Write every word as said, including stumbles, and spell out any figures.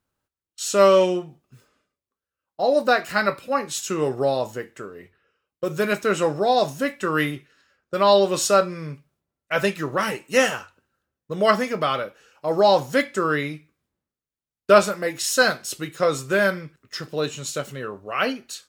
So, all of that kind of points to a Raw victory. But then if there's a Raw victory, then all of a sudden, I think you're right. Yeah. The more I think about it, a Raw victory doesn't make sense because then Triple H and Stephanie are right.